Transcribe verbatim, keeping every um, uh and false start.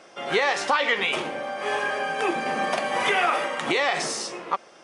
Yes, tiger knee. Yes.